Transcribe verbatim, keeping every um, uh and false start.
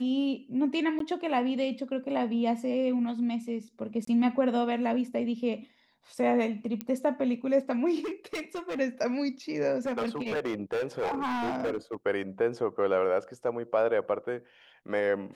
Y no tiene mucho que la vi, de hecho creo que la vi hace unos meses, porque sí me acuerdo haberla vista y dije, o sea, el trip de esta película está muy intenso, pero está muy chido, o sea, Está porque, súper intenso, ajá, súper, súper intenso, pero la verdad es que está muy padre. Aparte, me